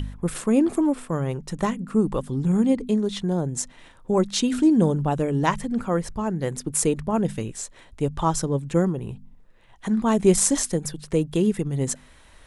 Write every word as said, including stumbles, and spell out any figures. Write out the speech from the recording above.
refrain from referring to that group of learned English nuns who are chiefly known by their Latin correspondence with Saint Boniface, the Apostle of Germany, and by the assistance which they gave him in his